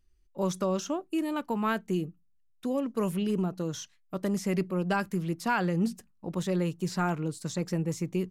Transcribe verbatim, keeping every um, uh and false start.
Ωστόσο, είναι ένα κομμάτι του όλου προβλήματος όταν είσαι reproductively challenged, όπως έλεγε και η Charlotte στο Sex and the City,